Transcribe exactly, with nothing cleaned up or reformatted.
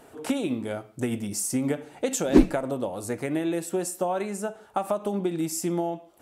king dei dissing, e cioè Riccardo Dose, che nelle sue stories ha fatto un bellissimo